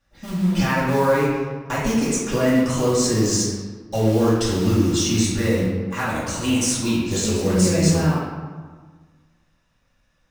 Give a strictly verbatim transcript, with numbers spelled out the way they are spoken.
category. I think it's Glenn Close's award to lose. She's been having a clean sweep this award season. Well.